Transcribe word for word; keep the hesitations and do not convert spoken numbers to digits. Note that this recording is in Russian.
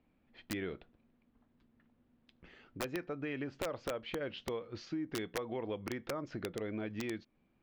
Вперед! Газета Daily Star сообщает, что сытые по горло британцы, которые надеются